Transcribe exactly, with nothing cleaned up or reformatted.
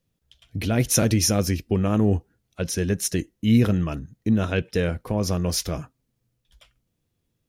Gleichzeitig sah sich Bonanno als der letzte „Ehrenmann“ innerhalb der Cosa Nostra.